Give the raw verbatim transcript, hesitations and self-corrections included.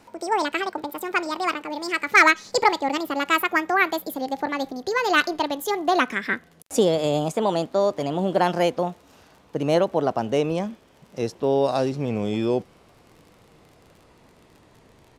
de la Caja de Compensación Familiar de Barranca Bermeja, Cafaba, y prometió organizar la casa cuanto antes y salir de forma definitiva de la intervención de la Caja. Sí, en este momento tenemos un gran reto, primero por la pandemia. Esto ha disminuido